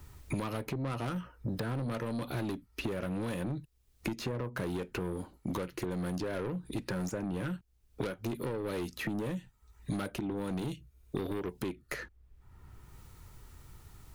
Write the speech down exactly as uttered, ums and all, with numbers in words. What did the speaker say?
Mwaka ki mwaka dano maromo alip pyera ang'wen gicito ka ito got Kilimanjaro i Tanzania wek gi o wa i chunye ma kilwongo ni Uhuru Peak.